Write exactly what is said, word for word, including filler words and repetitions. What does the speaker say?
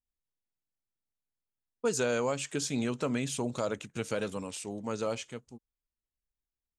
Pois é, eu acho que assim, eu também sou um cara que prefere a Zona Sul, mas eu acho que é por